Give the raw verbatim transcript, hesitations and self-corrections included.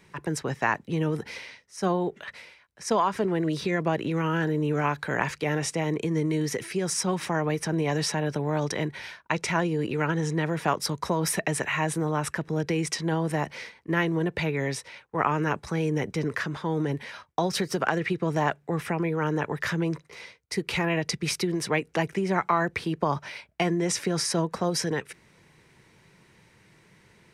happens with that, you know. So so often when we hear about Iran and Iraq or Afghanistan in the news, it feels so far away. It's on the other side of the world. And I tell you, Iran has never felt so close as it has in the last couple of days to know that nine Winnipeggers were on that plane that didn't come home, and all sorts of other people that were from Iran that were coming to Canada to be students, right? Like, these are our people, and this feels so close, and it